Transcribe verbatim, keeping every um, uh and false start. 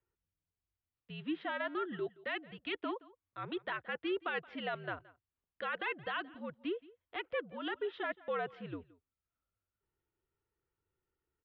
TV সারানোর লোকটার দিকে তো আমি তাকাতেই পারছিলাম না। কাদার দাগ ভর্তি একটা গোলাপি শার্ট পরা ছিল।